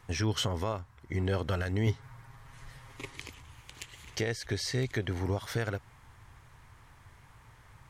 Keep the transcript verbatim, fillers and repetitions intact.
Un jour s'en va, une heure dans la nuit. Qu'est-ce que c'est que de vouloir faire la